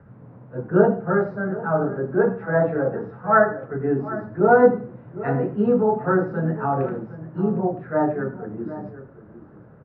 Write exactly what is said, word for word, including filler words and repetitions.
The good person out of the good treasure of his heart produces good, and the evil person out of his evil treasure produces